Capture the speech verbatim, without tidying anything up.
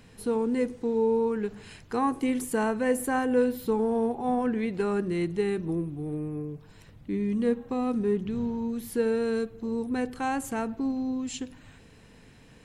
son épaule. Quand il savait sa leçon, on lui donnait des bonbons. Une pomme douce pour mettre à sa bouche.